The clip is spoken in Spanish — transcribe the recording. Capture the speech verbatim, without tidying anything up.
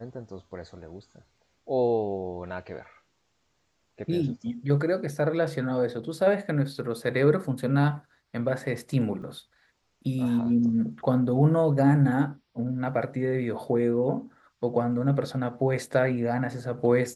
entonces por eso le gusta. O nada que ver. ¿Qué piensas tú? Sí, yo creo que está relacionado a eso. Tú sabes que nuestro cerebro funciona en base a estímulos. Ajá, Y mm, cuando uno gana una partida de videojuego o cuando una persona apuesta y ganas esa apuesta,